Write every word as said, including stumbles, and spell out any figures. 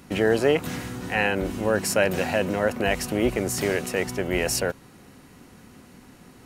New Jersey, and we're excited to head north next week and see what it takes to be a surfer.